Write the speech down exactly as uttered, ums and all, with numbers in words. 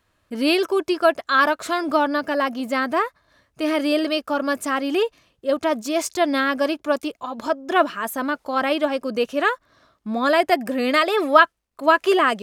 रेलको टिकट आरक्षण गर्नका लागि जाँदा त्यहाँ रेलवे कर्मचारीले एउटा ज्येष्ठ नागरिकप्रति अभद्र भाषामा कराइरहेको देखेर मलाई त घृणाले वाकवाकी लाग्यो।